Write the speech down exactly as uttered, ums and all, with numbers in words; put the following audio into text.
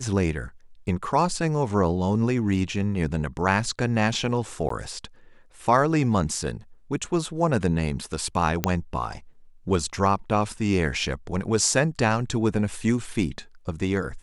Later, in crossing over a lonely region near the Nebraska National Forest, Farley Munson, which was one of the names the spy went by, was dropped off the airship when it was sent down to within a few feet of the Earth.